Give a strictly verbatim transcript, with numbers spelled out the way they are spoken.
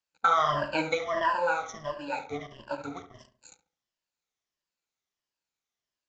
Um, and they were not allowed to know the identity of the witnesses.